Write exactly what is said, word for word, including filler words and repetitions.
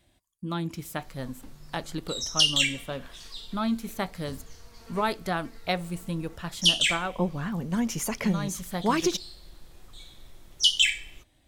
ninety seconds. Actually put a timer on your phone. ninety seconds. Write down everything you're passionate about. Oh, wow. In ninety seconds. ninety seconds. Why did you...